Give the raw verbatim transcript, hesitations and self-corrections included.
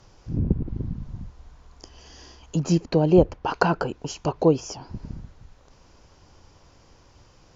иди в туалет покакай успокойся